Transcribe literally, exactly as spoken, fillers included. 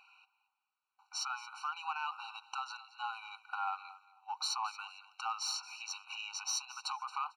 So, for anyone out there that doesn't know um, what Simon does, he's a, he is a cinematographer.